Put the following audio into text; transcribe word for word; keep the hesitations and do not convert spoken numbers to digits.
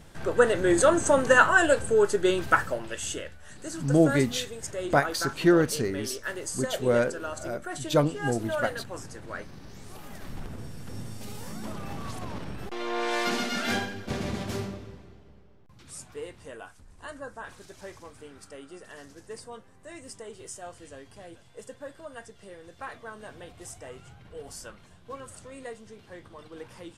But when it moves on from there, I look forward to being back on the ship. This was the mortgage-backed securities, which were uh, junk mortgage-backed. Spear Pillar. And we're back with the Pokemon themed stages, and with this one, though the stage itself is okay, it's the Pokemon that appear in the background that make this stage awesome. One of three legendary Pokemon will occasionally